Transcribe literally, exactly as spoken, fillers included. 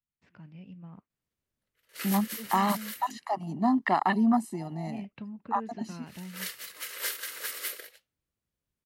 すかね、今。なんああ、確かになんかありますよね。ね、トム・クルーズ新しいが来日